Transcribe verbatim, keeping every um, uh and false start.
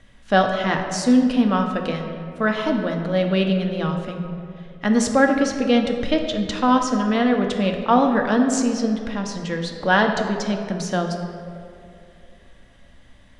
Felt hat soon came off again, for a headwind lay waiting in the offing, and the Spartacus began to pitch and toss in a manner which made all her unseasoned passengers glad to betake themselves